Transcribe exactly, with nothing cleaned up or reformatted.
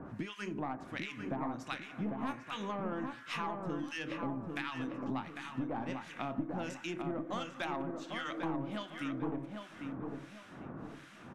building blocks for a balanced life. You have to learn how to live a balanced life. You got it? Uh, because if you're unbalanced, you're unhealthy.